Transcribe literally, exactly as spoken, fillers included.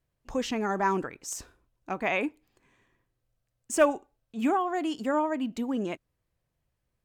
pushing our boundaries, okay? So you're already you're already doing it.